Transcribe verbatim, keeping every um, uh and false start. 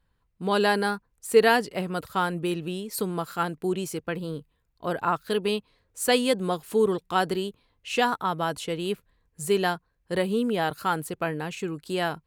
مولانا سراج احمد خان بیلوی ثم خانپوری سے پڑھیں اور آخر میں سید مغفور القادری شاہ آباد شریف ضلع رحیم یار خان سے پڑھنا شروع کیا ۔